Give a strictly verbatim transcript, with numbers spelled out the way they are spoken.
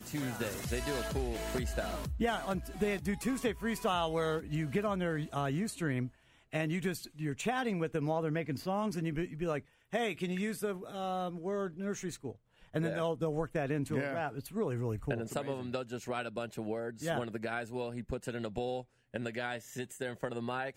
Tuesdays. They do a cool freestyle. Yeah, on, they do Tuesday freestyle where you get on their uh, Ustream and you just you're chatting with them while they're making songs, and you'd be, you'd be like, "Hey, can you use the um, word nursery school?" And then yeah. they'll they'll work that into yeah. a rap. It's really, really cool. And then it's some amazing. of them, they'll just write a bunch of words. Yeah. One of the guys will. He puts it in a bowl, and the guy sits there in front of the mic,